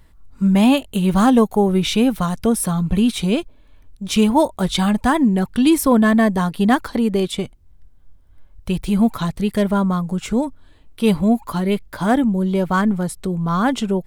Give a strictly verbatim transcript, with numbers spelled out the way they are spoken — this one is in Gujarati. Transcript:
મેં એવા લોકો વિશે વાતો સાંભળી છે જેઓ અજાણતાં નકલી સોનાના દાગીના ખરીદે છે, તેથી હું ખાતરી કરવા માંગુ છું કે હું ખરેખર મૂલ્યવાન વસ્તુમાં જ રોકાઈશ.